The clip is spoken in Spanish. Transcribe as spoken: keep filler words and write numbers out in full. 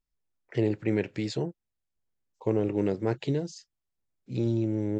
en el primer piso con algunas máquinas y, mm,